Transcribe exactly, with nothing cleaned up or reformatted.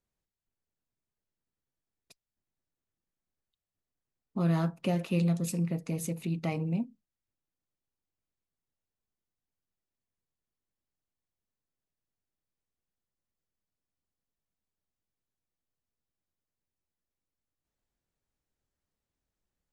और आप क्या खेलना पसंद करते हैं ऐसे फ्री टाइम में?